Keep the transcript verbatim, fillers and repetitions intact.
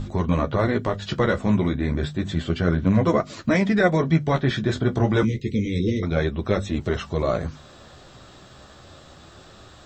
Coordonatoare, participarea Fondului de Investiții Sociale din Moldova, înainte de a vorbi poate și despre problematica mai largă a educației preșcolare.